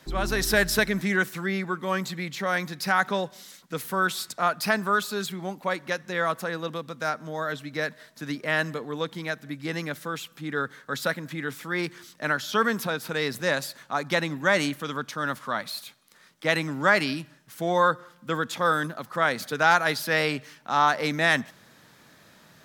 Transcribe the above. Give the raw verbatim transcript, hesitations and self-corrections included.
So as I said, Second Peter three, we're going to be trying to tackle the first uh, ten verses. We won't quite get there. I'll tell you a little bit about that more as we get to the end. But we're looking at the beginning of First Peter or Second Peter three. And our sermon today is this, uh, getting ready for the return of Christ. Getting ready for the return of Christ. To that I say uh, amen.